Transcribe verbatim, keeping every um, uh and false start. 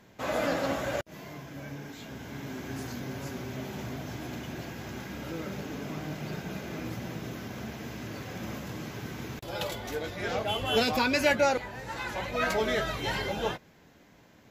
सामने से हटो। बोलिए।